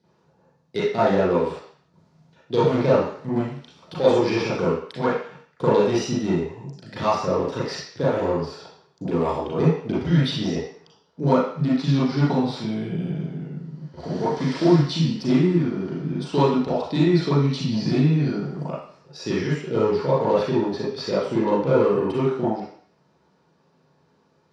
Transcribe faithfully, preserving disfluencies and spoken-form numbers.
et I Love. Donc Lucas, oui. Trois objets chacun. Ouais. Qu'on a décidé, grâce à notre expérience de la randonnée, de ne plus utiliser. Ouais, des petits objets qu'on ne voit plus trop l'utilité, euh, soit de porter, soit d'utiliser, euh, voilà. C'est juste un choix qu'on a fait, donc c'est, c'est absolument pas un, un truc où